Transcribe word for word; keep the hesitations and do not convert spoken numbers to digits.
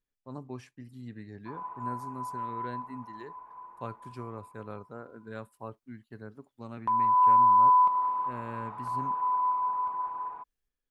bana boş bilgi gibi geliyor. En azından sen öğrendiğin dili farklı coğrafyalarda veya farklı ülkelerde kullanabilme imkanın var. Ee, bizim